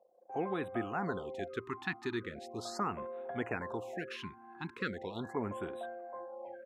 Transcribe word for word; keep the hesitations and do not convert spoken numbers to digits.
Always be laminated to protect it against the sun, mechanical friction, and chemical influences.